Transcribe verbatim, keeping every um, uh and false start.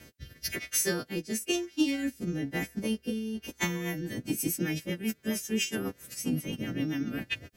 So I just came here for my birthday cake, and this is my favorite pastry shop since I can remember.